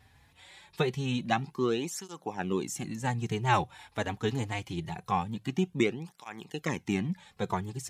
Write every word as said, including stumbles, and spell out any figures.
Vậy thì đám cưới xưa của Hà Nội sẽ diễn ra như thế nào? Và đám cưới ngày nay thì đã có những cái tiếp biến, có những cái cải tiến và có những cái sự